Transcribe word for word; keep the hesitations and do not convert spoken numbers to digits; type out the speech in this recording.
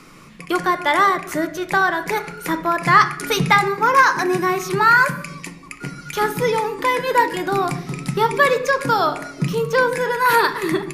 よかったら通知登録、サポーター、Twitter のフォローお願いします。キャスよんかいめだけど、やっぱりちょっと緊張するな